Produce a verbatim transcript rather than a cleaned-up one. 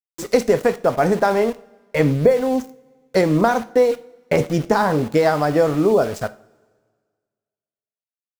Este efecto aparece tamén en Venus, en Marte e Titán, que é a maior lúa de Saturno.